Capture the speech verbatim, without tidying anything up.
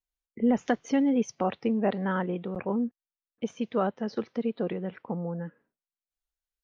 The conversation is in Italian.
La stazione di sport invernali Durun è situata sul territorio del comune.